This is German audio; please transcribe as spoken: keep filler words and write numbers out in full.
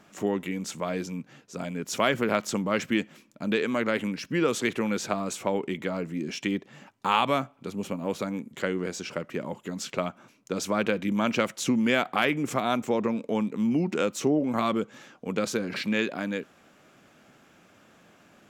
Vorgehensweisen seine Zweifel hat, zum Beispiel an der immer gleichen Spielausrichtung des H S V, egal wie es steht. Aber, das muss man auch sagen, Kai-Uwe Hesse schreibt hier auch ganz klar, dass weiter die Mannschaft zu mehr Eigenverantwortung und Mut erzogen habe und dass er schnell eine